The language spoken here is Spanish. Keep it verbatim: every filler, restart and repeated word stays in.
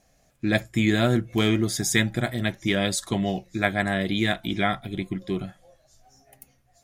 La actividad del pueblo se centra en actividades como la ganadería y la agricultura.